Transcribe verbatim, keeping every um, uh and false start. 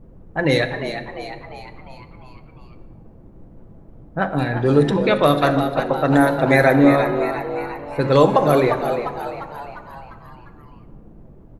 Aneh ya? Aneh ya? Aneh ya? Aneh ya? Aneh ya? Aneh ya? Aneh ya? Heeh, dulu Heeh, tuh mungkin dulu apa tuh mungkin kan apa kan apa karena apa karena kameranya kameranya kegelombang kali ya? kegelombang kali ya?